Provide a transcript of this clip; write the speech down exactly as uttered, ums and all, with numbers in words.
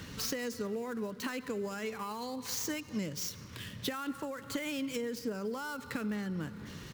says the Lord will take away all sickness. John fourteen is the love commandment.